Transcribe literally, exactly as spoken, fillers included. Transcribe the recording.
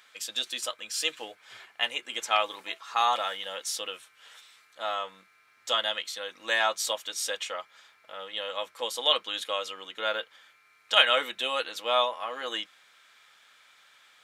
So just do something simple and hit the guitar a little bit harder. You know, it's sort of um, dynamics, you know, loud, soft, et cetera. Uh, you know, of course, a lot of blues guys are really good at it. Don't overdo it as well. I really